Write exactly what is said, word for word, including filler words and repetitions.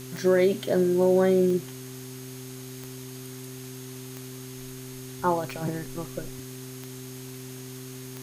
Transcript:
Drake and Lil Wayne. I'll let y'all hear it real quick.